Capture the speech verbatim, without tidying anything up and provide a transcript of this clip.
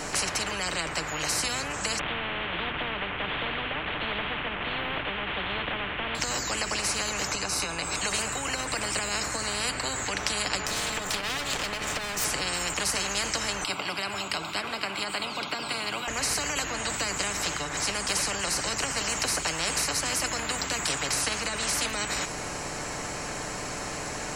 Existir una rearticulación de este grupo, de estas células, y en ese sentido hemos seguido trabajando con la Policía de Investigaciones. Lo vinculo con el trabajo de ECO porque aquí lo que hay en estos eh, procedimientos en que logramos incautar una cantidad tan importante de droga no es solo la conducta de tráfico, sino que son los otros delitos anexos a esa conducta que per se es gravísima.